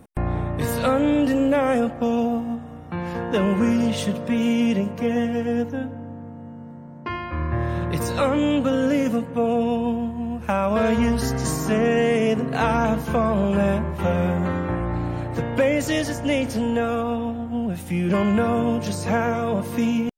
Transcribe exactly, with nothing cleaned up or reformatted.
It's undeniable that we should be together. It's unbelievable how I used to say that I'd fall never. The basics just need to know. If you don't know just how I feel